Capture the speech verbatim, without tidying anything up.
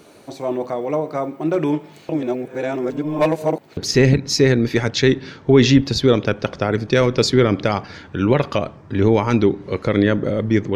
سهل سهل ما في حد شيء. هو يجيب تصويره نتاع البطاقه التعريف نتاعو، تصويره نتاع الورقه اللي هو عنده كارنيه ابيض